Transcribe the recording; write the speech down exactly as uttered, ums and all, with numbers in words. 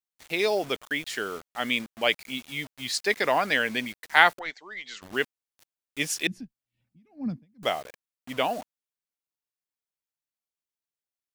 impale the creature. I mean, like you, you, you stick it on there, and then you halfway through you just rip. It's it's. You don't want to think about it. You don't.